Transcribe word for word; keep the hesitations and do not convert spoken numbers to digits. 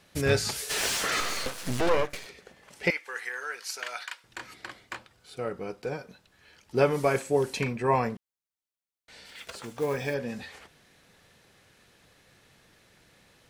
this book paper here. It's uh sorry about that, eleven by fourteen drawing. So we'll go ahead and